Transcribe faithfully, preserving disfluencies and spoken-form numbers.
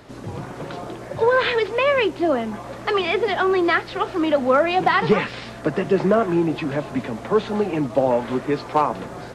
Well, I was married to him. I mean, isn't it only natural for me to worry about it? Yes, but that does not mean that you have to become personally involved with his problems.